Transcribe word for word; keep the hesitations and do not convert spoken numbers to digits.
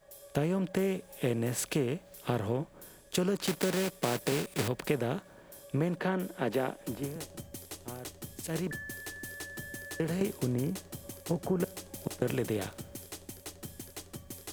ᱛᱟᱭᱚᱢ ᱛᱮ N S K ᱟᱨᱦᱚᱸ ᱪᱚᱞᱚᱛᱪᱤᱛᱟᱹᱨ ᱨᱮ ᱯᱟᱴᱷ ᱮ ᱮᱦᱚᱵ ᱠᱮᱫᱟ, ᱢᱮᱱᱠᱷᱟᱱ ᱟᱡᱟᱜ ᱡᱤᱭᱟᱹᱲ ᱟᱨ ᱥᱟᱹᱨᱤ ᱞᱟᱹᱲᱦᱟᱹᱭ ᱩᱱᱤ ᱚᱠᱩᱞᱮ ᱩᱛᱟᱹᱨ ᱞᱮᱫᱮᱭᱟ।